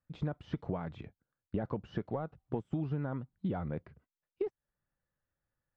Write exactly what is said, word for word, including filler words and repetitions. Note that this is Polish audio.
na przykładzie. Jako przykład posłuży nam Janek.